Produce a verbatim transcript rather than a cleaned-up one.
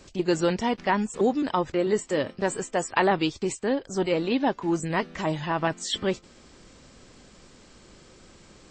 Die Gesundheit ganz oben auf der Liste, das ist das Allerwichtigste, so der Leverkusener Kai Havertz spricht